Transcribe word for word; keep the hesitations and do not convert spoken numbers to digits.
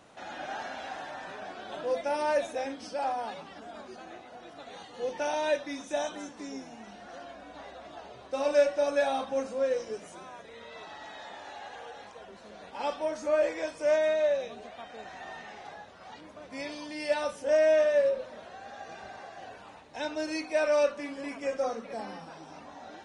কোথায় স্যাংশন, কোথায় বিচারনীতি? তলে তলে আপোষ হয়ে গেছে, আপোষ হয়ে গেছে। দিল্লি আছে, আমেরিকারও দিল্লিকে দরকার।